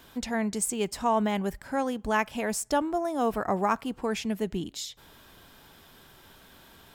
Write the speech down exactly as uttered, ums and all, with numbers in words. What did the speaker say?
turned to see a tall man with curly black hair stumbling over a rocky portion of the beach.